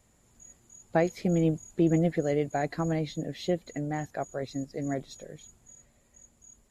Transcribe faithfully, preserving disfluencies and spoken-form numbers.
Bytes can be manipulated by a combination of shift and mask operations in registers.